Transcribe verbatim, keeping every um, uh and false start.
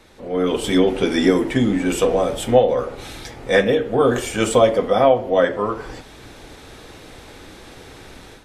Oil seal to the O two is just a lot smaller. And it works just like a valve wiper.